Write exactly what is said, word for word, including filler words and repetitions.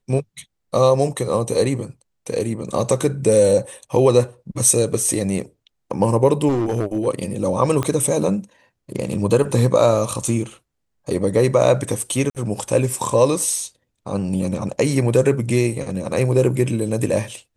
ممكن. اه ممكن اه تقريبا. تقريبا اعتقد آه هو ده. بس بس يعني، ما انا برضو هو يعني لو عملوا كده فعلا، يعني المدرب ده هيبقى خطير. هيبقى جاي بقى بتفكير مختلف خالص عن يعني عن اي مدرب جه، يعني عن اي مدرب جه للنادي الاهلي.